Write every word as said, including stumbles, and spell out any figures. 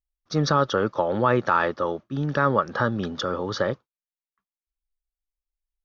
尖沙咀廣威大道邊間雲吞麵最好食？